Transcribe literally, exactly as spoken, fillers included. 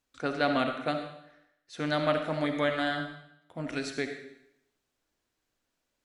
buscas la marca, es una marca muy buena con respecto